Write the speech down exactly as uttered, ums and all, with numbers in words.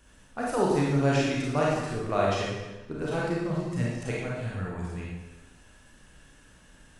I told him that I should be delighted to oblige him, but that I did not intend to take my camera with me.